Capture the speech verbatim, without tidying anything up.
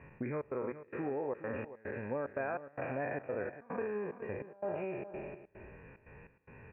We hope it'll be cool and learn fast and connect each other.